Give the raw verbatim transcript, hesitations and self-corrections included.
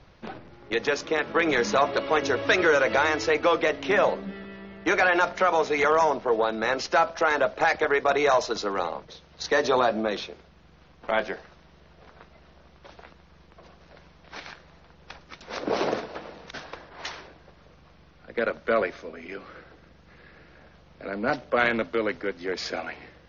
You just can't bring yourself to point your finger at a guy and say, go get killed. You got enough troubles of your own for one man. Stop trying to pack everybody else's around. Schedule admission. Roger. I got a belly full of you. And I'm not buying the bill of goods you're selling.